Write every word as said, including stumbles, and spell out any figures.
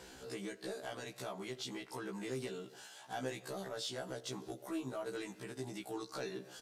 எட்ட அமெரிக்கா முயற்சி மேற்கொள்ளும் நிலையில் அமெரிக்கா, ரஷ்யா மற்றும் உக்ரைன் நாடுகளின் பிரதிநிதி குழுக்கள்